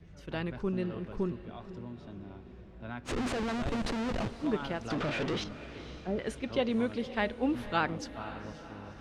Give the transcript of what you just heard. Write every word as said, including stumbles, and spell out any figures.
für deine Kundinnen und Kunden. Instagram funktioniert auch umgekehrt super für dich. Weil es gibt ja die Möglichkeit, Umfragen zu machen.